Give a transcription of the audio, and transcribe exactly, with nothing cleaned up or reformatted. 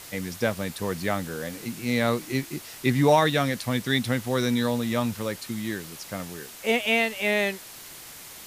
is definitely towards younger. And, you know, if, if you are young at twenty-three and twenty-four, then you're only young for like two years. It's kind of weird. And, and, and